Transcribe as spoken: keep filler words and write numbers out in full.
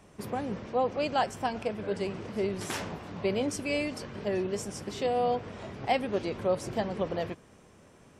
Well, we'd like to thank everybody who's been interviewed, who listens to the show, everybody at Crofts Kennel Club and everybody.